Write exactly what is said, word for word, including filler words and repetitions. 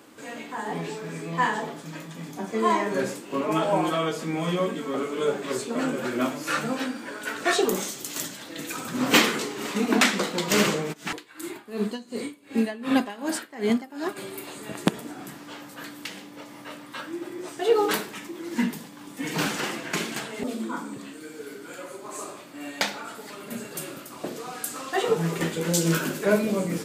Por una, una vez mojo y por otra vez entonces, ¿la luna apagó? ¿Está bien? ¿Te apagó? 그리고 그리고